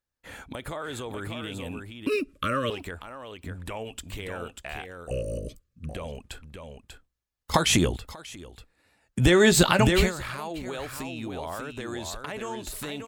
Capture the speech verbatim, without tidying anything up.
My car is overheating. My car is and overheating. I don't really care. I don't really care. Don't care. Don't care. All. Don't. Don't. Car Shield. Car Shield. There is. I don't there care is, how, care wealthy how you wealthy are. There is. I don't think